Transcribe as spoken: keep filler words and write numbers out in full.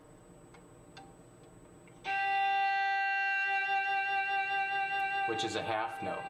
which is a half note.